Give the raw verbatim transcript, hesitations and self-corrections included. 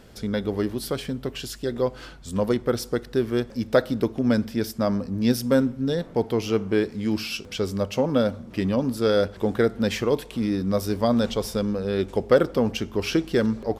Województwa Świętokrzyskiego z nowej perspektywy i taki dokument jest nam niezbędny po to, żeby już przeznaczone pieniądze, konkretne środki nazywane czasem kopertą czy koszykiem, o